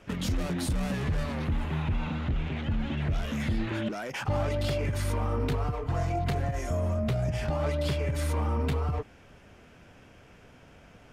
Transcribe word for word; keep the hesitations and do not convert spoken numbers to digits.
The trucks alone. Like, like I can't find my way day or night. I can't find my